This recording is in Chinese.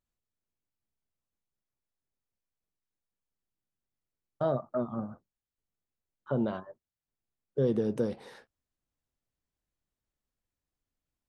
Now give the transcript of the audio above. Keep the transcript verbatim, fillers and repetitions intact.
嗯嗯嗯，很难。对对对，